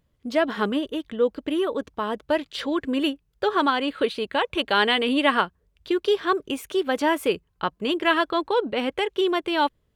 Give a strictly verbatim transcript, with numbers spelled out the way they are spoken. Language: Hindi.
जब हमें एक लोकप्रिय उत्पाद पर छूट मिली तो हमारी खुशी का ठिकाना नहीं रहा, क्योंकि हम इसकी वजह से अपने ग्राहकों को बेहतर कीमतें ऑफ